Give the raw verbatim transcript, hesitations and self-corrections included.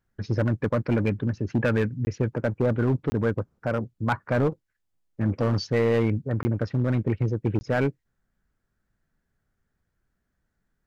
precisamente cuánto es lo que tú necesitas de, de cierta cantidad de producto, te puede costar más caro. Entonces, la implementación de una inteligencia artificial